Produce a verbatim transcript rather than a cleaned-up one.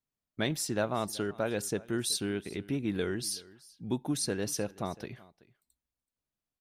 Même si l'aventure paraissait peu sûre et périlleuse, beaucoup se laissèrent tenter.